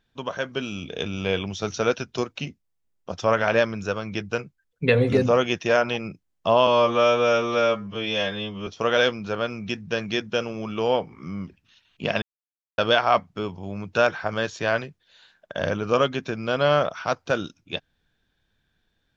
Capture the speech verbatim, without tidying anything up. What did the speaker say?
برضه بحب ال- ال- المسلسلات التركي، بتفرج عليها من زمان جدا. جميل جدا. لدرجة يعني إن- اه لا لا لا ب- يعني بتفرج عليها من زمان جدا جدا، واللي هو م- يعني تابعها ب- بمنتهى الحماس يعني. آه لدرجة ان انا حتى ال- يعني